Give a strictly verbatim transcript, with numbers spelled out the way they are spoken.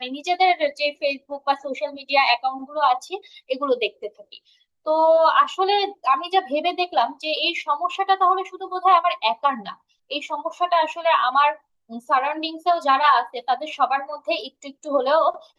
নিজেদের যে ফেসবুক বা সোশ্যাল মিডিয়া অ্যাকাউন্ট গুলো আছে এগুলো দেখতে থাকি। তো আসলে আমি যা ভেবে দেখলাম যে এই সমস্যাটা তাহলে শুধু বোধহয় আমার একার না, এই সমস্যাটা আসলে আমার সারাউন্ডিংসেও যারা আছে তাদের সবার মধ্যে একটু একটু হলেও